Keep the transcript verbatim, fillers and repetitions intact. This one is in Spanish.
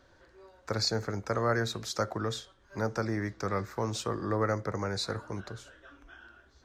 Tras enfrentar varios obstáculos, Natalie y Víctor Alfonso logran permanecer juntos.